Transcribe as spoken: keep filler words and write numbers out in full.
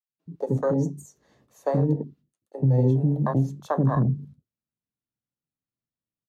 the first failed invasion of Japan.